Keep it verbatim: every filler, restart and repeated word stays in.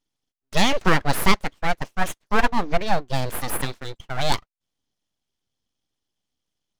GamePort was set to create the first portable video game system from Korea.